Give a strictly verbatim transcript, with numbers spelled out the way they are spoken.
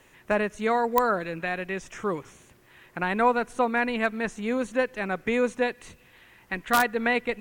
that it's your word and that it is truth. And I know that so many have misused it and abused it and tried to make it